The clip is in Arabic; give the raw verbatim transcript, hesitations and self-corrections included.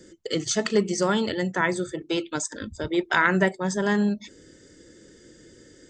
الشكل الديزاين اللي انت عايزه في البيت مثلا. فبيبقى عندك مثلا